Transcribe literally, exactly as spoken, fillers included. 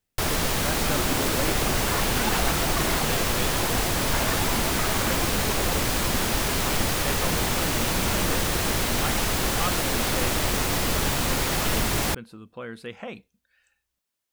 Of the players say, hey,